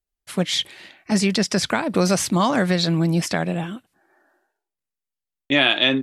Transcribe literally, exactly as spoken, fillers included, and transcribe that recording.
which, as you just described, was a smaller vision when you started out. Yeah, and